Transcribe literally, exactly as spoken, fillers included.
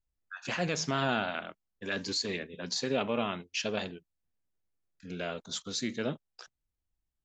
في حاجة اسمها القدوسية دي. القدوسية دي عبارة عن شبه ال- الكسكسي كده.